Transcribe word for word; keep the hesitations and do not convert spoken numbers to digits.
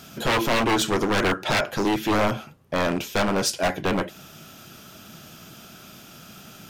The co-founders were the writer Pat Califia and feminist academic